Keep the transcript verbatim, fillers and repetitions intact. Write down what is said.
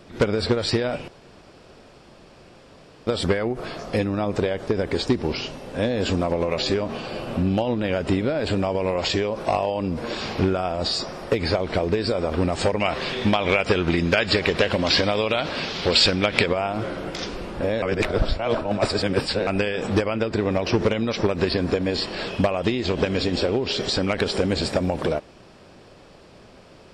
Per desgràcia, es veu en un altre acte d'aquest tipus. Eh? És una valoració molt negativa, és una valoració on l'exalcaldessa, d'alguna forma, malgrat el blindatge que té com a senadora, pues sembla que va... Eh, davant del Tribunal Suprem no es plantegen temes baladís o temes insegurs, sembla que els temes estan molt clars.